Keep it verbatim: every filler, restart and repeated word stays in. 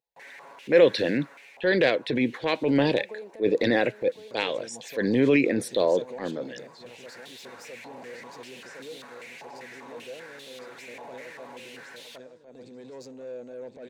Middleton turned out to be problematic with inadequate ballast for newly installed armament.